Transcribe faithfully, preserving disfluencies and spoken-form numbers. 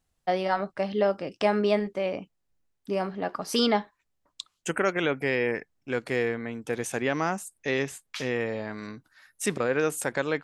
digamos, qué es lo que, qué ambiente, digamos, la cocina. Yo creo que lo que, lo que me interesaría más es, em, sí, poder sacarle